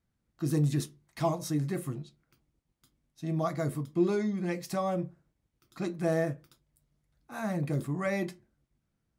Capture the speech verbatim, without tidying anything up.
because then you just can't see the difference. So you might go for blue the next time, click there, and go for red.